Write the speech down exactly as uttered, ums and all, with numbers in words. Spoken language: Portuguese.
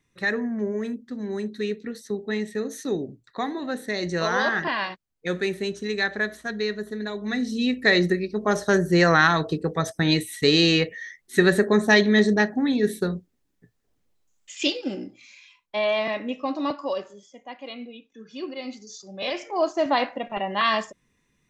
Quero muito, muito ir para o sul, conhecer o sul. Como você é de lá, Opa! eu pensei em te ligar para saber, você me dar algumas dicas do que que eu posso fazer lá, o que que eu posso conhecer, se você consegue me ajudar com isso. Sim, eh, me conta uma coisa, você está querendo ir para o Rio Grande do Sul mesmo ou você vai para Paraná?